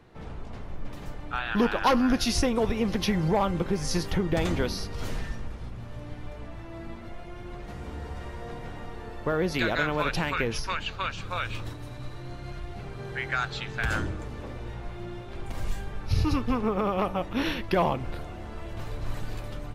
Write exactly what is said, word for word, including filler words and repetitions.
Look, I'm literally seeing all the infantry run because this is too dangerous. Where is he? Go, go, I don't know push, where the tank push, is. Push, push, push. We got you, fam. Go on.